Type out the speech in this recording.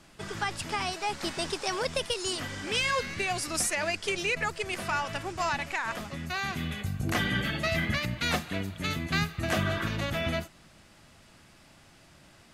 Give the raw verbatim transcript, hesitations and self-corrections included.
Tu pode cair daqui, tem que ter muito equilíbrio. Meu Deus do céu, equilíbrio é o que me falta. Vambora, Carla.